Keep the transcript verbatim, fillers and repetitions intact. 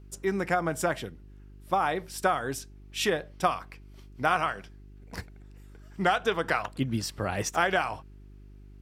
in the comment section. Five stars, shit talk. Not hard. Not difficult. You'd be surprised. I know.